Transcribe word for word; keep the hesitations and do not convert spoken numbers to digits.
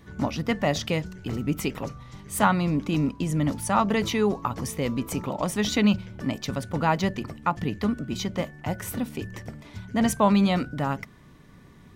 Možete peške ili biciklom. Samim tim izmene u saobraćaju, ako ste biciklo osvešćeni, neće vas pogađati, a pritom bit ćete ekstra fit. Da ne spominjem da